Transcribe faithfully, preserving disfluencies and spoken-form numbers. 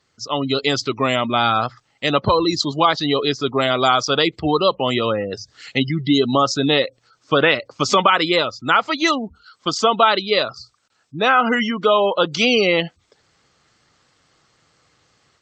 on your Instagram live, and the police was watching your Instagram live, so they pulled up on your ass, and you did Munsonette for that, for somebody else, not for you, for somebody else. Now here you go again.